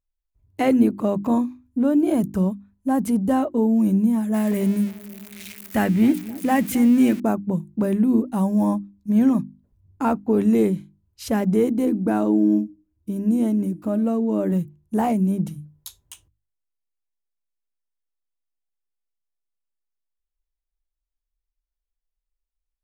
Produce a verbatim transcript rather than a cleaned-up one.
ẹnì kọ̀ọ̀kan ló ní ẹ̀tọ́ láti dá ohun ìní ara rẹ̀ ní tàbí láti ní i papọ̀ pẹ̀lú àwọn mìíràn. A kò lè ṣàdédé gba ohun ìní ẹnìkan lọ́wọ́ rẹ̀ láì nídìí.